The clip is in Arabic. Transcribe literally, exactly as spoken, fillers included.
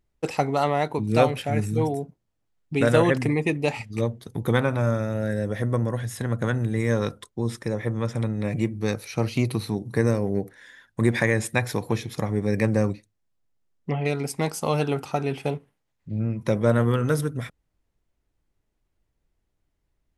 بيضحك بقى معاك وبتاع بالظبط، ومش عارف بالظبط. ايه، لا انا وبيزود بحب. كمية الضحك. بالظبط. وكمان انا بحب اما اروح السينما كمان اللي هي طقوس كده، بحب مثلا اجيب فشار شيتوس وكده و... واجيب حاجه سناكس واخش، بصراحه بيبقى جامد قوي. ما هي السناكس اه هي اللي بتحلي الفيلم. طب انا بمناسبه